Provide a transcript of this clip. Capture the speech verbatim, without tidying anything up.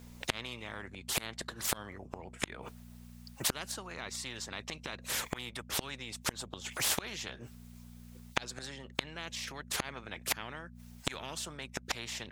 any narrative you can to confirm your worldview. And so that's the way I see this, and I think that when you deploy these principles of persuasion as a physician in that short time of an encounter, you also make the patient